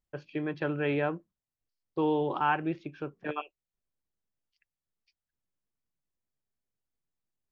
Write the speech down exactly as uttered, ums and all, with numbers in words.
Industry में चल रही है अब, तो आर भी सीख सकते हो आप।